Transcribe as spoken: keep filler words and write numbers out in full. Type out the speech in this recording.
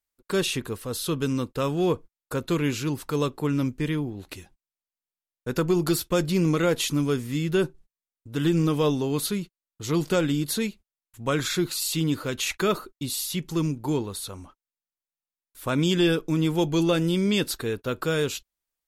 заказчиков, особенно того, который жил в Колокольном переулке. Это был господин мрачного вида, длинноволосый, желтолицый, в больших синих очках и с сиплым голосом. Фамилия у него была немецкая, такая,